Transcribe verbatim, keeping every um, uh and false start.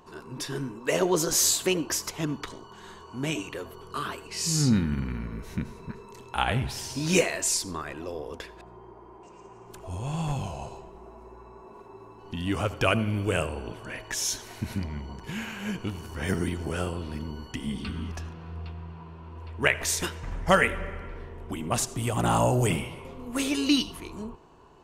And there was a Sphinx temple made of ice. Hmm. Ice? Yes, my lord. Oh. You have done well, Rex. Very well indeed. Rex, hurry! We must be on our way. We're leaving?